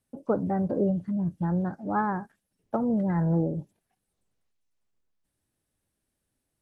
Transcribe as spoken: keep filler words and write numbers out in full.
กดดันตัวเองขนาดนั้นนะว่าต้องมีงานเลย